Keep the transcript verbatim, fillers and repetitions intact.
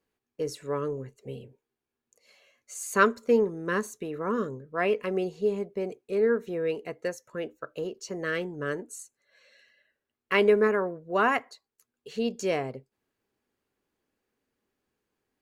is wrong with me. Something must be wrong, right? I mean, he had been interviewing at this point for eight to nine months. And no matter what he did,